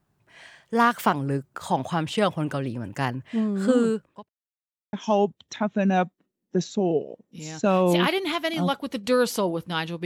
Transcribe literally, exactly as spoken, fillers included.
ลากฝังลึกของความเชื่อของคนเกาหลีเหมือนกันคือ help toughen up the soul. Yeah. So See, I didn't have any uh, luck with the Duracell with Nigel